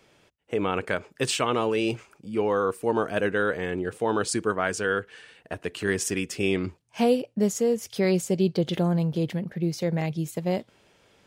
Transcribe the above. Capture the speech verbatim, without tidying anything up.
Hey, Monica. It's Sean Ali, your former editor and your former supervisor at the Curious City team. Hey, this is Curious City digital and engagement producer Maggie Savitt.